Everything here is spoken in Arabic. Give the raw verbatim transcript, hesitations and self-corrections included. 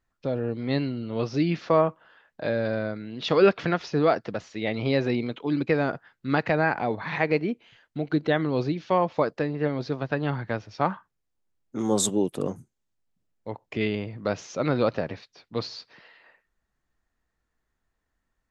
أكتر من وظيفة. أم، مش هقولك في نفس الوقت، بس يعني هي زي ما تقول كده مكنة أو حاجة دي ممكن تعمل وظيفة في وقت تاني تعمل وظيفة تانية وهكذا، صح؟ مظبوط اه. أوكي، بس أنا دلوقتي عرفت. بص،